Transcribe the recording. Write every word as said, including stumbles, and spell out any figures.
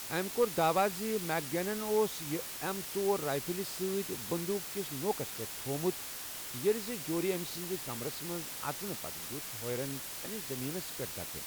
أمۍ کوٚر داواہ زِ میک گینن اوس یہِ ایم ژور رائفلہِ سۭتۍ بندوق کِس نوکَس پٮ۪ٹھ تھوومُت ییٚلہِ زِ جورۍ أمۍ سٕنٛدِس کمرَس منٛز اژنہٕ پتہٕ دِیُت ہوئرَن أمِس زٔمیٖنَس پٮ۪ٹھ دھکہٕ۔